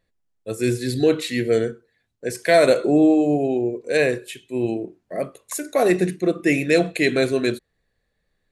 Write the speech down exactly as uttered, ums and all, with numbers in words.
Às vezes desmotiva, né? Mas, cara, o. É, tipo. A cento e quarenta de proteína é o quê, mais ou menos?